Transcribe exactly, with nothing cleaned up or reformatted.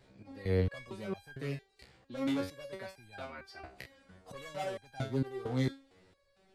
del campus de Albacete, la Universidad de Castilla-La Mancha. Julián Garay, ¿qué tal? Bienvenido. Muy